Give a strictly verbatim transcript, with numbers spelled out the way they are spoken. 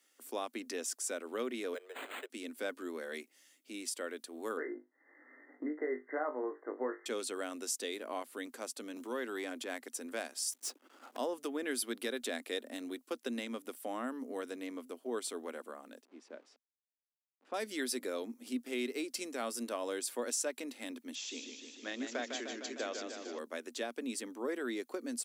floppy disks at a rodeo in Mississippi in February, he started to worry. Nikkei's travels to horse shows around the state offering custom embroidery on jackets and vests. All of the winners would get a jacket, and we'd put the name of the farm or the name of the horse or whatever on it, he says. Five years ago, he paid eighteen thousand dollars for a second-hand machine, manufactured in two thousand four by the Japanese embroidery equipment